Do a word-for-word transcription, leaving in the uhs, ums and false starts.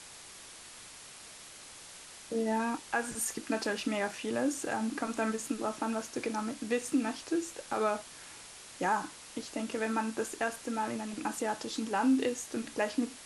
Ja, also es gibt natürlich mega vieles. Ähm, kommt ein bisschen drauf an, was du genau mit wissen möchtest. Aber ja, ich denke, wenn man das erste Mal in einem asiatischen Land ist und gleich mit